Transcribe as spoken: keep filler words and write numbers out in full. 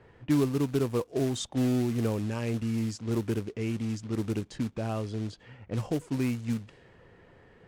do a little bit of an old school, you know, nineties, little bit of eighties, little bit of two thousands, and hopefully you